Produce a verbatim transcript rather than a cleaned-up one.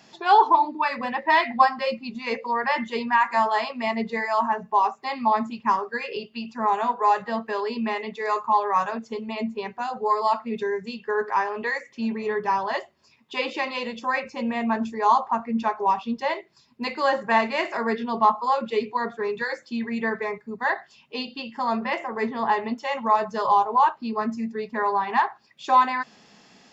Nashville, Homeboy Winnipeg, One Day P G A Florida, J-Mac L A, Managerial has Boston, Monty Calgary, eight beat Toronto, Roddale Philly, Managerial Colorado, Tin Man Tampa, Warlock New Jersey, Girk Islanders, T Reader Dallas, Jay Chenier Detroit, Tin Man Montreal, Puck and Chuck Washington, Nicholas Vegas, Original Buffalo, J Forbes Rangers, T Reader Vancouver, eight beat Columbus, Original Edmonton, Rodzilla Ottawa, P one two three Carolina, Sean Aaron